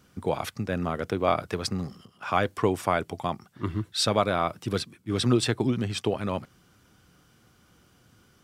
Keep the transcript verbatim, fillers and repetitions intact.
God Aften Danmark, og det var, det var sådan en high-profile program. Mm-hmm. Så var der, de var, vi var simpelthen nødt til at gå ud med historien om,